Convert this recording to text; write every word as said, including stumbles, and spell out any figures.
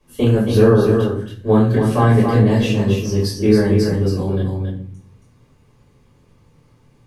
Thing observed, one could find a connection with his experience of the moment.